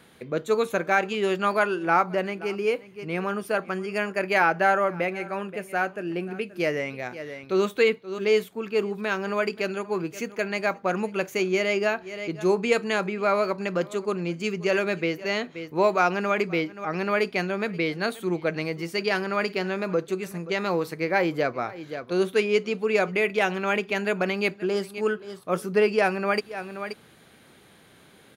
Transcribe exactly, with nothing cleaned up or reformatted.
बच्चों को सरकार की योजनाओं का लाभ देने के लिए नियमानुसार पंजीकरण करके आधार और बैंक अकाउंट के साथ लिंक भी किया जाएगा। तो दोस्तों ये प्ले स्कूल के रूप में आंगनवाड़ी केंद्रों को विकसित करने का प्रमुख लक्ष्य ये रहेगा कि जो भी अपने अभिभावक अपने बच्चों को निजी विद्यालयों में भेजते हैं वो अब आंगनवाड़ी आंगनवाड़ी केंद्रों में भेजना शुरू कर देंगे, जिससे कि आंगनवाड़ी केंद्रों में बच्चों की संख्या में हो सकेगा इजाफा। तो दोस्तों ये थी पूरी अपडेट कि आंगनवाड़ी केंद्र बनेंगे प्ले स्कूल और सुधरेगी आंगनवाड़ी की आंगनवाड़ी